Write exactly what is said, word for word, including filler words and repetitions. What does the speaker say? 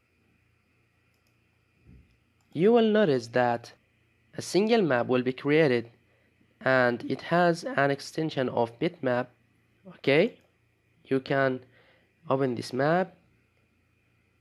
You will notice that a single map will be created and it has an extension of bitmap. Okay, you can open this map